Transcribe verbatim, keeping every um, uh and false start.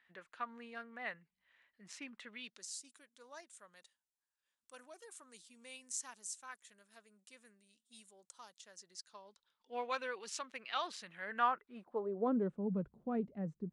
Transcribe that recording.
and of comely young men, and seemed to reap a secret delight from it. But whether from the humane satisfaction of having given the evil touch, as it is called, or whether it was something else in her, not equally wonderful, but quite as